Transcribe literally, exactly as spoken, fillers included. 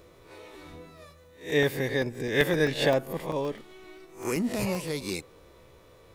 F, gente. F en el chat, por favor. Cuéntanos leyenda.